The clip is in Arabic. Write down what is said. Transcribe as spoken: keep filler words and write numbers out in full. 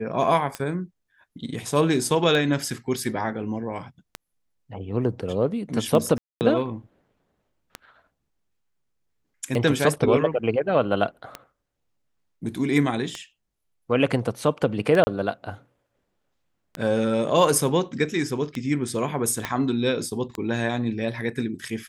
اقع فاهم، يحصل لي اصابه الاقي نفسي في كرسي بعجل مره واحده. ايوه للدرجه دي انت مش اتصبت قبل مستاهله كده؟ اه. انت انت مش عايز اتصبت بقول لك تجرب؟ قبل كده ولا لا؟ بتقول ايه معلش؟ بقول لك انت اتصبت قبل كده ولا لا؟ اه آه، اصابات، جات لي اصابات كتير بصراحه، بس الحمد لله اصابات كلها يعني اللي هي الحاجات اللي بتخف